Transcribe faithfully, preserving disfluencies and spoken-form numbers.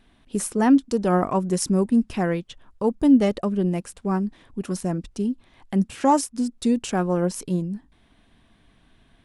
He slammed the door of the smoking carriage, opened that of the next one, which was empty, and thrust the two travelers in.